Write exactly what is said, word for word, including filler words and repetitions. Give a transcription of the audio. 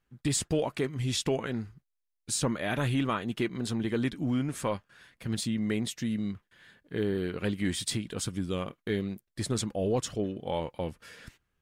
det spor gennem historien, som er der hele vejen igennem, men som ligger lidt uden for, kan man sige, mainstream øh, religiøsitet og så videre. Øh, det er sådan noget som overtro og, og